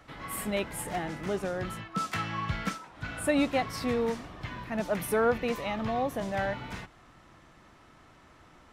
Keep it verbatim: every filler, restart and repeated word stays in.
snakes and lizards. So you get to kind of observe these animals and their